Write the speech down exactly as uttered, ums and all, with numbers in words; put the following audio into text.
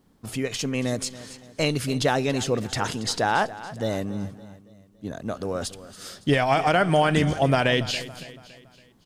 a few extra minutes, and if you can jag any sort of attacking stat, then, you know, not the worst. Yeah, I, I don't mind him on that edge